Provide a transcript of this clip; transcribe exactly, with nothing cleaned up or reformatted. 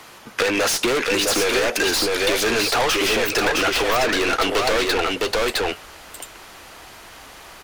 Wenn das Geld nichts mehr wert ist, gewinnen Tauschgeschäfte mit Naturalien an Bedeutung.